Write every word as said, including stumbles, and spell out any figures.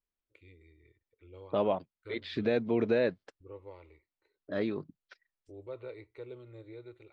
اوكي، اللي هو عم طبعا ريتش جد. داد بور داد. برافو عليك. ايوه. وبدأ يتكلم ان ريادة